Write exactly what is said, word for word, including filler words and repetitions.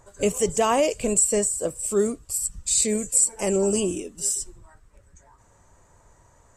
If the diet consists of fruits, shoots, and leaves.